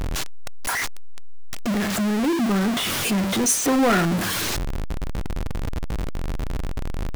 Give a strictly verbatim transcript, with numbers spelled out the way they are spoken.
The early bird catches the worm.